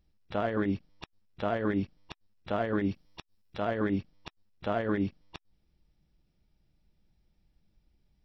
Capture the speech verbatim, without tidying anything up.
diary, diary, diary, diary, diary.